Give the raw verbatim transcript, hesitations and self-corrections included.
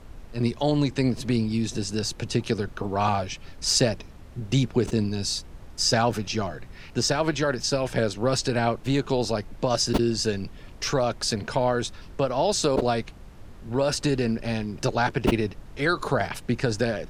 And the only thing that's being used is this particular garage set deep within this salvage yard. The salvage yard itself has rusted out vehicles like buses and trucks and cars, but also like rusted and, and dilapidated aircraft, because the